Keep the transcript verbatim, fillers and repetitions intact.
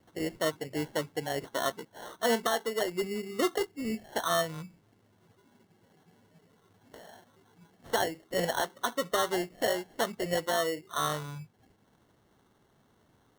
to yourself and do something nice for others. Oh, and by the way, when you look at these um, sites, and up, up above it says something about um,